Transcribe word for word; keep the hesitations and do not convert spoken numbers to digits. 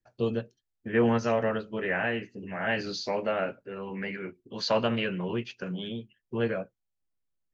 toda, ver umas auroras boreais e tudo mais, o sol da, do meio, o sol da meia-noite também, legal.